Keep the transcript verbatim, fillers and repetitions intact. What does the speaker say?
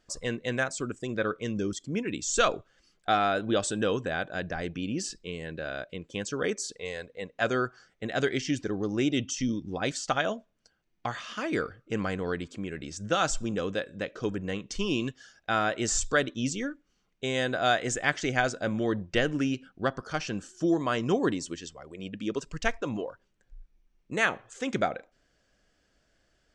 and, and that sort of thing that are in those communities. So uh, we also know that uh, diabetes and uh, and cancer rates and and other and other issues that are related to lifestyle are higher in minority communities. Thus, we know that that COVID nineteen uh, is spread easier and uh, is actually has a more deadly repercussion for minorities, which is why we need to be able to protect them more. Now, think about it.